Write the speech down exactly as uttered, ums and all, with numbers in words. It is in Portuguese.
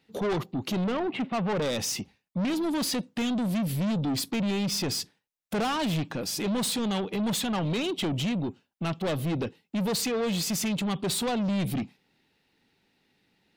corpo que não te favorece, mesmo você tendo vivido experiências trágicas, emocional, emocionalmente, eu digo, na tua vida, e você hoje se sente uma pessoa livre,